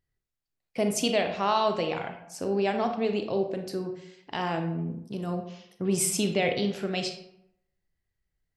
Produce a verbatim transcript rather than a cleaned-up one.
consider how they are. So we are not really open to, um, you know, receive their information